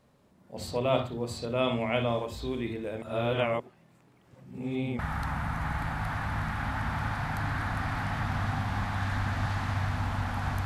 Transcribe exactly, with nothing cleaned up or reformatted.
والصلاة والسلام على رسوله الأمين.